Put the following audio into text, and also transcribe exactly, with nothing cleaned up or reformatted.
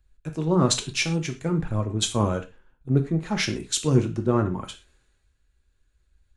At the last, a charge of gunpowder was fired, and the concussion exploded the dynamite.